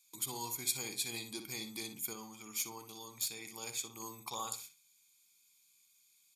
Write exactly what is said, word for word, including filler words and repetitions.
box office hits and independent films are shown alongside lesser known classics.